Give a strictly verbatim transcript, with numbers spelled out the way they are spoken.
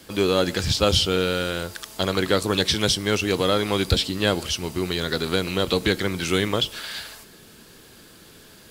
Αντικαθιστάς ε, ανά μερικά χρόνια. Αξίζει να σημειώσω για παράδειγμα ότι τα σκοινιά που χρησιμοποιούμε για να κατεβαίνουμε, από τα οποία κρέμει τη ζωή μας,